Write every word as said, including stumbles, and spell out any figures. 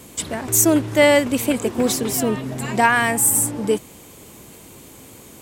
Sunt diferite cursuri, sunt dans, de